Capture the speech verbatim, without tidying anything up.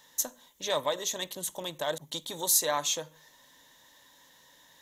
Já vai deixando aqui nos comentários o que, que você acha